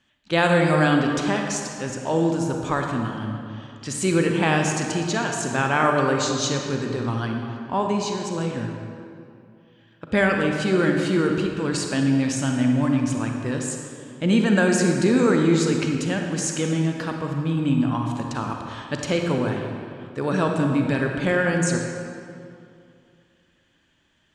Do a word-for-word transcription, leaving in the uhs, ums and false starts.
gathering around a text as old as the Parthenon to see what it has to teach us about our relationship with the divine all these years later. Apparently, fewer and fewer people are spending their Sunday mornings like this, and even those who do are usually content with skimming a cup of meaning off the top, a takeaway that will help them be better parents or